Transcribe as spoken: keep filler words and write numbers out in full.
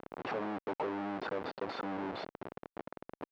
Fala um pouco aí sobre a situação dos